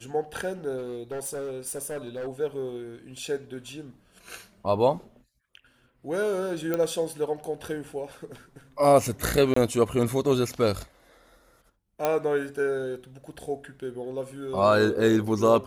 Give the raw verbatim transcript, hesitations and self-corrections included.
Je m'entraîne euh, dans sa, sa salle. Il a ouvert euh, une chaîne de gym. Ah bon? Ouais, ouais, j'ai eu la chance de le rencontrer une fois. Ah, c'est très bien. Tu as pris une photo, j'espère. Ah non, il était, il était beaucoup trop occupé, mais on l'a vu Ah, et, euh, et il vous a lors.